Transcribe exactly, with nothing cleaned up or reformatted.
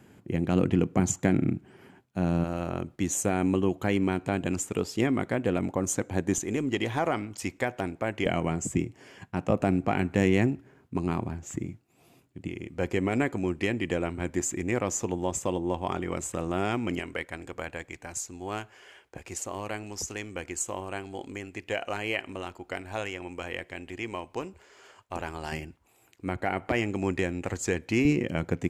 yang kalau dilepaskan uh, bisa melukai mata dan seterusnya, maka dalam konsep hadis ini menjadi haram jika tanpa diawasi atau tanpa ada yang mengawasi. Jadi bagaimana kemudian di dalam hadis ini Rasulullah Shallallahu Alaihi Wasallam menyampaikan kepada kita semua, bagi seorang muslim, bagi seorang mukmin tidak layak melakukan hal yang membahayakan diri maupun orang lain. Maka apa yang kemudian terjadi ketika